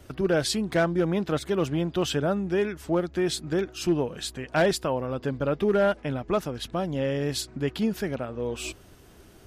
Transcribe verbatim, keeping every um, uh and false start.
Temperatura sin cambio, mientras que los vientos serán del fuertes del sudoeste. A esta hora la temperatura en la Plaza de España es de quince grados.